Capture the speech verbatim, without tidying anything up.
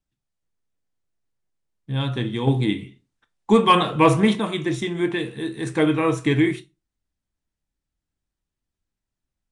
Ja, der Yogi. Gut, man, was mich noch interessieren würde, äh, es gab ja da das Gerücht,